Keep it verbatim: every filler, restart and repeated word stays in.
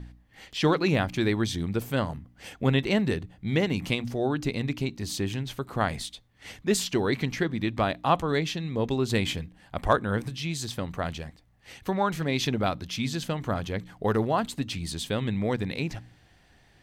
Shortly after, they resumed the film. When it ended, many came forward to indicate decisions for Christ. This story contributed by Operation Mobilization, a partner of the Jesus Film Project. For more information about the Jesus Film Project or to watch the Jesus Film in more than eight